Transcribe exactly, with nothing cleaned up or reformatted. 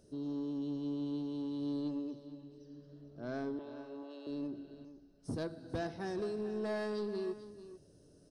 آمين. سبح لله